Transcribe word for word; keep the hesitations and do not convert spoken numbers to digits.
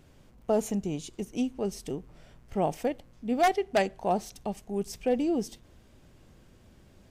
percentage is equals to profit divided by cost of goods produced.